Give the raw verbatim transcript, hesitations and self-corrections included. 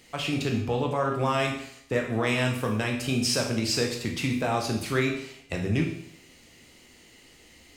Washington Boulevard line that ran from nineteen seventy-six to two thousand three, and the new